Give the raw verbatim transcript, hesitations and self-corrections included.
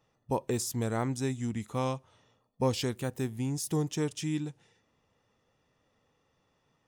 با اسم رمز یوریکا با شرکت وینستون چرچیل